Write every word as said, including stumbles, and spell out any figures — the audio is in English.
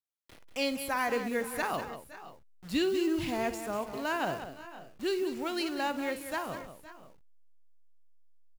inside of yourself? Do you have self-love? Do you really love yourself?